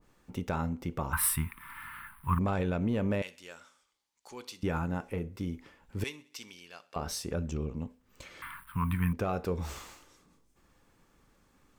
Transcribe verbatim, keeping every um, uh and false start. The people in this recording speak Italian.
tanti tanti passi. Ormai la mia media quotidiana è di ventimila passi al giorno. Sono diventato